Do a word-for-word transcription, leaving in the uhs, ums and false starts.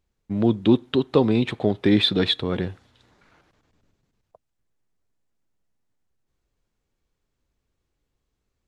Mudou totalmente o contexto da história.